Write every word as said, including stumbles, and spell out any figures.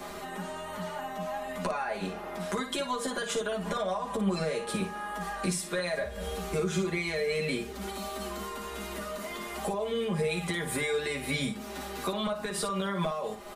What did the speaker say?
Pai, por que você tá chorando tão alto, moleque? Espera, eu jurei a ele. Como um hater vê o Levi como uma pessoa normal.